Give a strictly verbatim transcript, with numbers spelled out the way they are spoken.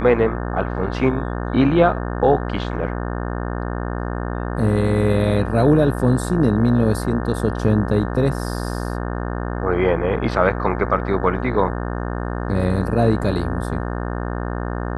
Menem, Alfonsín, Ilia o Kirchner. Eh, Raúl Alfonsín en mil novecientos ochenta y tres. Muy bien, ¿eh? ¿Y sabes con qué partido político? El radicalismo, sí.